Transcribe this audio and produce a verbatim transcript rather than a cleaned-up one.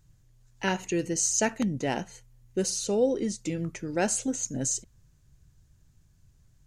After this second death, the soul is doomed to restlessness